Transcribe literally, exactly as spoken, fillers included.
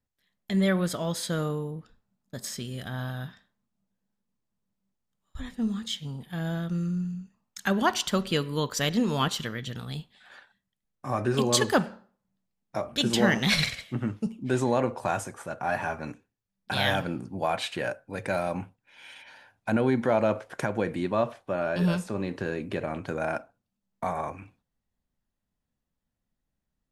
And there was also, let's see, uh, what I've been watching. Um, I watched Tokyo Ghoul because I didn't watch it originally. Uh, there's a It lot took of a oh, big there's a lot turn. of mhm. There's a lot of classics that I haven't I Yeah. haven't watched yet. Like um, I know we brought up Cowboy Bebop, but I, I hmm still need to get onto that. Um,